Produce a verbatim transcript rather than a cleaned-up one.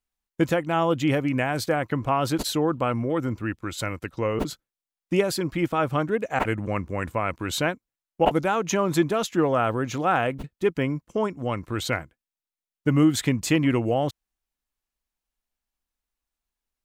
The technology-heavy NASDAQ Composite soared by more than three percent at the close. The S and P five hundred added one point five percent, while the Dow Jones Industrial Average lagged, dipping zero point one percent. The moves continue to Wall Street.